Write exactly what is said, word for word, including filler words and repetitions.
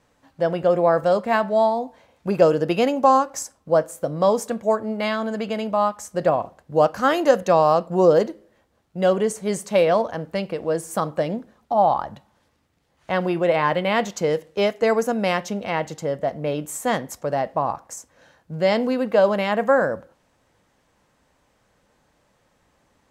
Then we go to our vocab wall. We go to the beginning box. What's the most important noun in the beginning box? The dog. What kind of dog would notice his tail and think it was something odd? And we would add an adjective if there was a matching adjective that made sense for that box. Then we would go and add a verb.